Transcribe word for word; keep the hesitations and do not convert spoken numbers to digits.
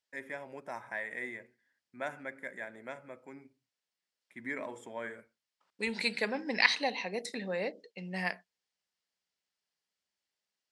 هتلاقي فيها متعة حقيقية مهما ك يعني مهما كنت كبير أو صغير. ويمكن كمان من أحلى الحاجات في الهوايات إنها